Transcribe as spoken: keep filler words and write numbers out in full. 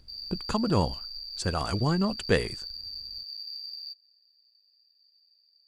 "But, Commodore," said I, "why not bathe?"